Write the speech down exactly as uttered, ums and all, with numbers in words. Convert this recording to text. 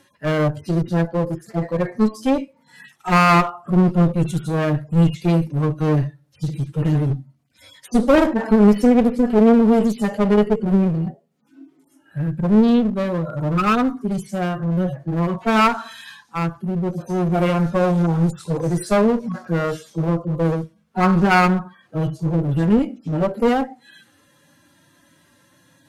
včerejšia politická korektnosti a promítnutie časové knížky velké třetí podaví. Super, tak myslím, že bychom pro mě mohli říct, jaké byly ty první dny. První byl román, který se jmenuje Pilota a který byl takovou variantou na Homerskou Odyseu, tak tohle to byl Anžán z pohodu ženy, Melotrie.